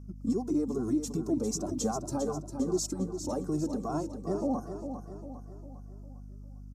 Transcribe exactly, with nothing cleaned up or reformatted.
You'll be able to reach people based on job title, industry, likelihood to buy, and more.